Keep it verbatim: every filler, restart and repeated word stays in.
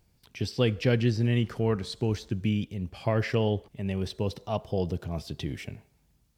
Just like judges in any court are supposed to be impartial, and they were supposed to uphold the Constitution.